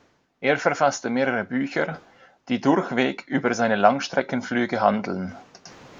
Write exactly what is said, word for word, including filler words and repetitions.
Er verfasste mehrere Bücher, die durchweg über seine Langstreckenflüge handeln.